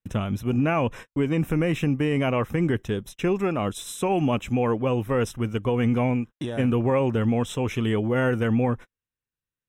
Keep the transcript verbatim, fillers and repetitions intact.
times, but now with information being at our fingertips, children are so much more well versed with the going on yeah. in the world. They're more socially aware. They're more